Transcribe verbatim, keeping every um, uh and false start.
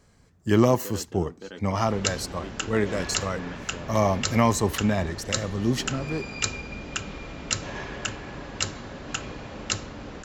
Your love for sports, you know, how did that start? Where did that start? Um, and also Fanatics, the evolution of it.